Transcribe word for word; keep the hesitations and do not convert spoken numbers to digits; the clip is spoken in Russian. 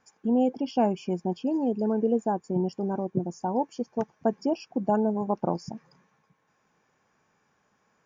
имеет решающее значение для мобилизации международного сообщества в поддержку данного вопроса.